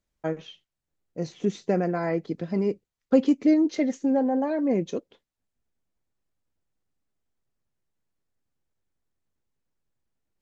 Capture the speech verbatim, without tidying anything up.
e, süslemeler gibi. Hani paketlerin içerisinde neler mevcut?